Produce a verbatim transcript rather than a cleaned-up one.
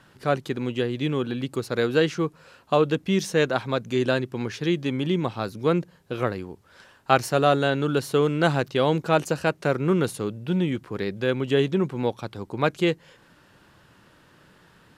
کال کې د مجاهدینو له لیکو سره یوځای شو او د پیر سید احمد ګیلاني په مشرۍ د ملي محاذ ګوند غړی و. ارسلا له نولس سوه نهه اتیاوم کال څخه تر نولس سوه دوه نوي پورې د مجاهدینو په موقت حکومت کې